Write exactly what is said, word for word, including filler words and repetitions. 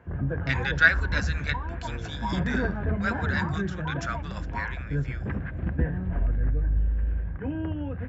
And the driver doesn't get booking fee either. Why would I go through the trouble of pairing with you?